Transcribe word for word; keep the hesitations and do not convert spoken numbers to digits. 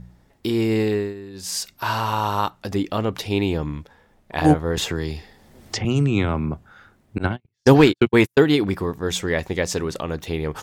is uh, the Unobtainium anniversary. Unobtainium. Nice. No, wait, wait, thirty-eight week anniversary, I think I said it was Unobtainium.